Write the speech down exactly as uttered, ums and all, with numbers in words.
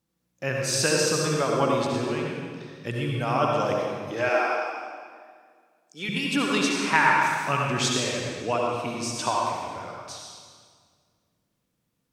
and says something about what he's doing, and you nod like, yeah, you need to at least half understand what he's talking about.